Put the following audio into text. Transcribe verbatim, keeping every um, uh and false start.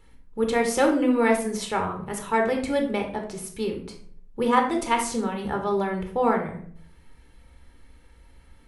which are so numerous and strong as hardly to admit of dispute. We have the testimony of a learned foreigner.